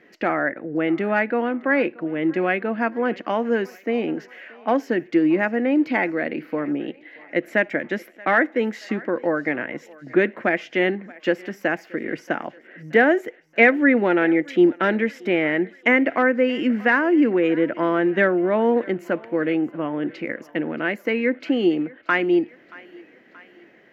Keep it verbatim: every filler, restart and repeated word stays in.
start? When do I go on break? When do I go have lunch? All those things. Also, do you have a name tag ready for me? Etc. Just, are things super organized? Good question. Just assess for yourself. Does everyone on your team understand, and are they evaluated on their role in supporting volunteers? And when I say your team, I mean